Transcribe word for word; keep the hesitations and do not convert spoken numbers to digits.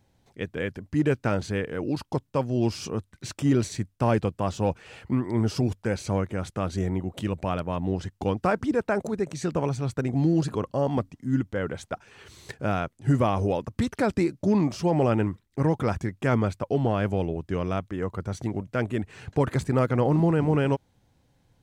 Että et pidetään se uskottavuus, skillsit, taitotaso mm, suhteessa oikeastaan siihen niin kuin kilpailevaan muusikkoon. Tai pidetään kuitenkin sillä tavalla sellaista niin kuin muusikon ammattiylpeydestä ää, hyvää huolta. Pitkälti kun suomalainen rock lähti käymään sitä omaa evoluution läpi, joka tässä niin kuin tämänkin podcastin aikana on moneen moneen